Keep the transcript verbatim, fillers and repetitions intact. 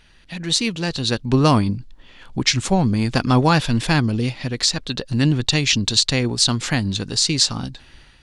had received letters at Boulogne, which informed me that my wife and family had accepted an invitation to stay with some friends at the seaside.